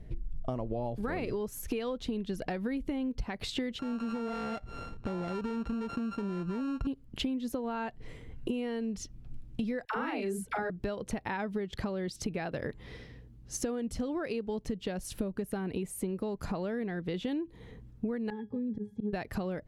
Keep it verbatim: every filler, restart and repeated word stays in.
on a wall for right you. Well, scale changes everything. Texture changes a lot. The lighting conditions in your room p- changes a lot, and your eyes are built to average colors together. So until we're able to just focus on a single color in our vision, we're not going to see that color